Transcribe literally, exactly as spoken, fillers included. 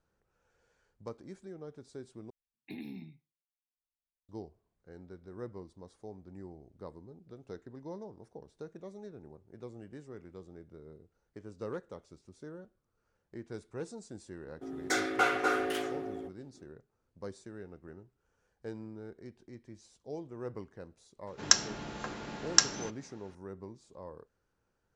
But if the United States will not go, and that the rebels must form the new government, then Turkey will go alone, of course. Turkey doesn't need anyone. It doesn't need Israel. It doesn't need... Uh, it has direct access to Syria. It has presence in Syria, actually. It has soldiers within Syria by Syrian agreement. And uh, it, it is... All the rebel camps are... In all the coalition of rebels are...